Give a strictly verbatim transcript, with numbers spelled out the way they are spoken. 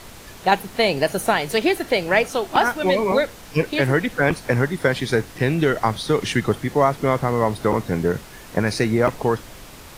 That's the thing. That's a sign. So here's the thing, right? So us women, well, well, we're... In her defense, in her defense, she said, Tinder, I'm still... Because people ask me all the time if I'm still on Tinder. And I say, yeah, of course.